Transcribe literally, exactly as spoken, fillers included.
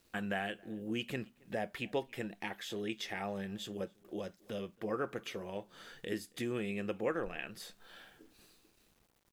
and that we can that people can actually challenge what what the Border Patrol is doing in the borderlands.